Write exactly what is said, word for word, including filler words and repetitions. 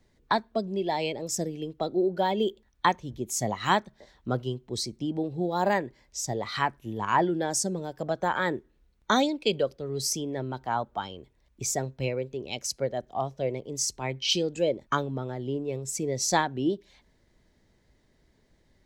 at pagnilayan ang sariling pag-uugali at higit sa lahat, maging positibong huwaran sa lahat lalo na sa mga kabataan. Ayon kay Doctor Rosina McAlpine, isang parenting expert at author ng Inspired Children, ang mga linyang sinasabi